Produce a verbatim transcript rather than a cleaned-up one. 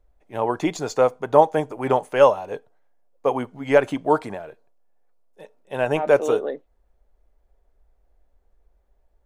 You know, we're teaching this stuff, but don't think that we don't fail at it. But we we got to keep working at it. And I think Absolutely. that's a